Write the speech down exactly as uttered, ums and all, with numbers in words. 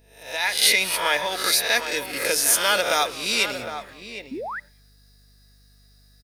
that changed my whole perspective, because it's not about me anymore.